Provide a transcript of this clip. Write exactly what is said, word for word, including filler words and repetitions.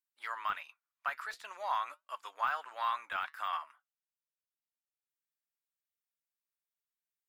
Your Money by Kristen Wong of the wild wong dot com.